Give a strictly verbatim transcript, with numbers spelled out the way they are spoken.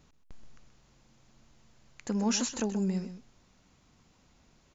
ты можешь остроумие